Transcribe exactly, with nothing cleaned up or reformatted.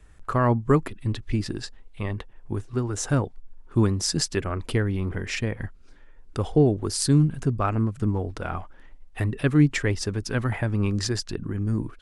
Carl broke it into pieces, and, with Lilith's help, who insisted on carrying her share, the whole was soon at the bottom of the Moldau, and every trace of its ever having existed removed.